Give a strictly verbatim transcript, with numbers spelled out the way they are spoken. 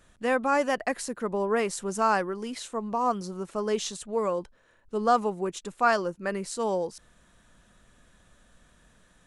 There by that execrable race was I released from bonds of the fallacious world, the love of which defileth many souls.